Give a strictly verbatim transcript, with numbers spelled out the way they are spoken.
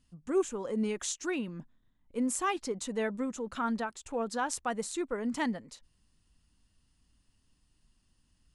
brutal in the extreme, incited to their brutal conduct towards us by the superintendent.